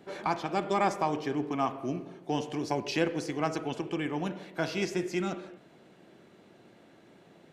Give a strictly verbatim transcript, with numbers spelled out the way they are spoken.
Așadar, doar asta au cerut până acum, sau cer cu siguranță constructorii români, ca și ei să țină